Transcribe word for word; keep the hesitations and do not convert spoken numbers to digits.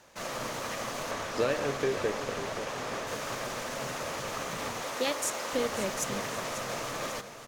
Sei ein Filzwechsel. Jetzt Filzwechsel.